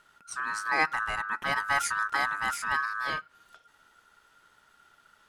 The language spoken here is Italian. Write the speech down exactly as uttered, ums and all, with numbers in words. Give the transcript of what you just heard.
Sinistra, tendere bloccare verso l'interno, verso la linea.